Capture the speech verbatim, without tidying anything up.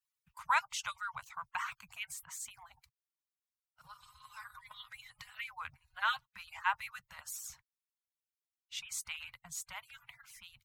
crouched over with her back against the ceiling. Oh, her mommy and daddy would not be happy with this. She stayed as steady on her feet